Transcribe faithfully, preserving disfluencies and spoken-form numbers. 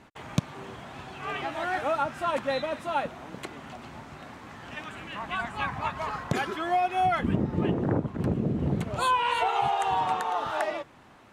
Oh, outside, Gabe, outside. That's your honor!